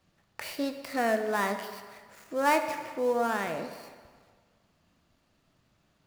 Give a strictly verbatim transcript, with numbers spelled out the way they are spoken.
Peter likes French fries.